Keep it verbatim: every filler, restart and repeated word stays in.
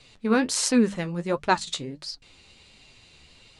You won't soothe him with your platitudes.